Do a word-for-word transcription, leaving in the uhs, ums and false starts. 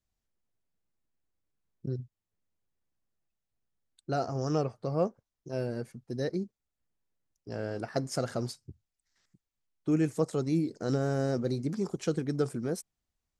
مم. لا، هو انا رحتها آه، في ابتدائي آه، لحد سنه خمسة. طول الفتره دي انا بني دي يمكن كنت شاطر جدا في الماس.